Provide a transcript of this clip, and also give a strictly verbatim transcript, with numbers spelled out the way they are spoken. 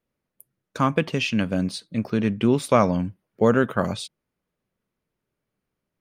Competition events included dual slalom, border cross.